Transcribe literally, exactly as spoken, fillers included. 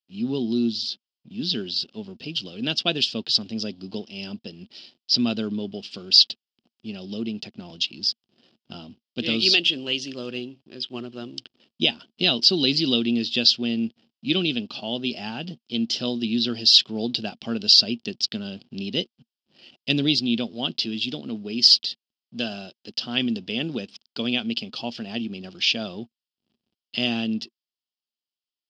you will lose users over page load. And that's why there's focus on things like Google AMP and some other mobile first, you know, loading technologies. Um, but yeah, those, you mentioned lazy loading as one of them. Yeah. Yeah. So lazy loading is just when you don't even call the ad until the user has scrolled to that part of the site that's going to need it. And the reason you don't want to is you don't want to waste the the time and the bandwidth going out and making a call for an ad you may never show. And